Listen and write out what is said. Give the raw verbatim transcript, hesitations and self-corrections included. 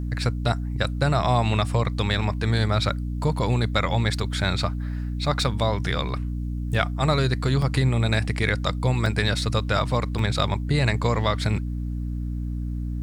että ja tänä aamuna Fortum ilmoitti myymänsä koko Uniper-omistuksensa Saksan valtiolle. Ja analyytikko Juha Kinnunen ehti kirjoittaa kommentin, jossa toteaa Fortumin saavan pienen korvauksen